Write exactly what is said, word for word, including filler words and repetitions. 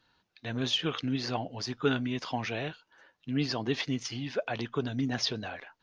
Les mesures nuisant aux économies étrangères nuisent en définitive à l'économie nationale.